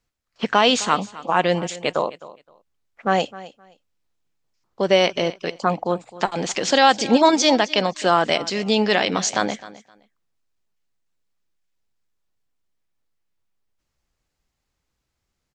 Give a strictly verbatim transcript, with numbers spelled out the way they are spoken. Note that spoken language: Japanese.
世界遺産があるんですけど、はい。ここで、えっと、参考したんですけど、それはじ日本人だけのツアーでじゅうにんぐらいいましたね。